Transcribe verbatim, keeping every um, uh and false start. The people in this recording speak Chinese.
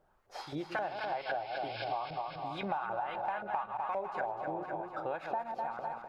其站台的顶房以马来甘榜高脚屋和山墙